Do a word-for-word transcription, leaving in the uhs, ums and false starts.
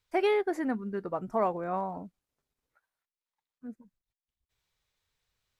책 읽으시는 분들도 많더라고요. 그래서